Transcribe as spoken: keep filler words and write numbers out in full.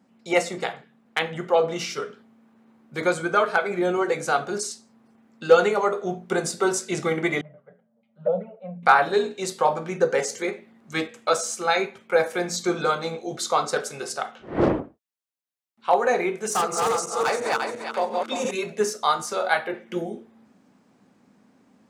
Yes, you can, and you probably should. Because without having real world examples, learning about O O P principles is going to be really difficult. Learning in parallel is probably the best way, with a slight preference to learning O O P's concepts in the start. How would I rate this answer? I would probably rate this answer at a two.